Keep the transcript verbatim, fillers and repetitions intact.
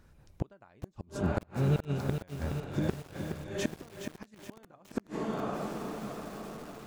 보다 나이는 젊습니다. 음, 음, 음, 네. 근데 사실 이번에 나왔을 때